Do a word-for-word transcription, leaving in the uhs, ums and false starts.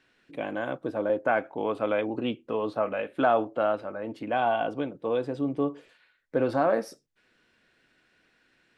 mexicana, pues habla de tacos, habla de burritos, habla de flautas, habla de enchiladas, bueno, todo ese asunto. Pero, ¿sabes?